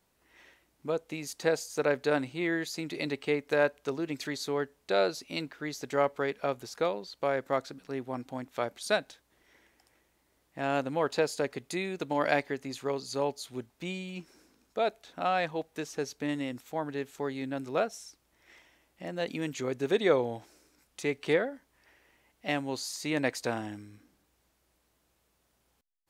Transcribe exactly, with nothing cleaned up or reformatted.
But these tests that I've done here seem to indicate that the Looting three sword does increase the drop rate of the skulls by approximately one point five percent. Uh, the more tests I could do, the more accurate these results would be, but I hope this has been informative for you nonetheless, and that you enjoyed the video. Take care, and we'll see you next time.